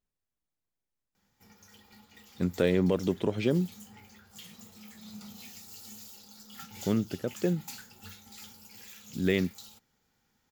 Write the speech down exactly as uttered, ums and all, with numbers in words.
انت ايه برضو بتروح جيم؟ كنت كابتن؟ لين؟